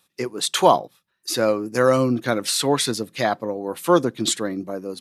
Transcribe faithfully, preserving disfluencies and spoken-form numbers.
it was twelve. So their own kind of sources of capital were further constrained by those